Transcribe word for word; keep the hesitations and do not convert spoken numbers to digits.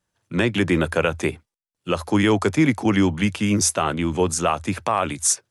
Ne glede na karate. Lahko je v katerikoli obliki in stanju od zlatih palic,